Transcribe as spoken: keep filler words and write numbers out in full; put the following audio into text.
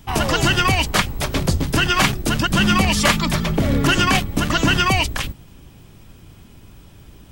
Take it off! Take it off! Take it off, sucker! Take it off!